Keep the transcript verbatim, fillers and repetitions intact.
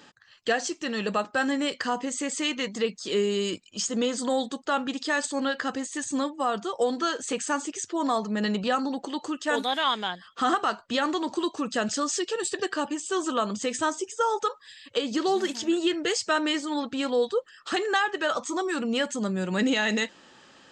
Gerçekten öyle. Bak ben hani K P S S'ye de direkt e, işte mezun olduktan bir iki ay sonra K P S S sınavı vardı. Onda seksen sekiz puan aldım ben hani bir yandan okul okurken. Ona rağmen. Ha ha bak bir yandan okul okurken çalışırken üstüne bir de K P S S hazırlandım. seksen sekiz aldım. E, yıl Hı oldu hı. iki bin yirmi beş, ben mezun olup bir yıl oldu. Hani nerede, ben atanamıyorum, niye atanamıyorum hani yani.